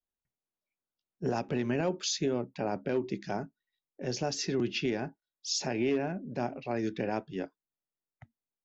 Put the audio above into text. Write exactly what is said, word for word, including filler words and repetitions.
La primera opció terapèutica és la cirurgia seguida de radioteràpia.